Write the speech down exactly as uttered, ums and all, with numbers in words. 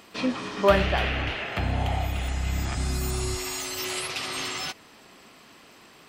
Buon salto!